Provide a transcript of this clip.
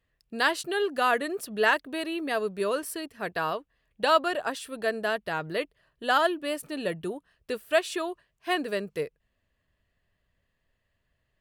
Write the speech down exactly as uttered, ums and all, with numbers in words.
National gardens black berry مٮ۪وٕ بیٛول سۭتۍ ہٹاو ڈابر اشواگنٛدھا ٹیبلِٹ لال بیسنہِ لٔڈّوٗ تہٕ فرٛٮ۪شو ہٮ۪نٛد وٮ۪نٛد تہِ۔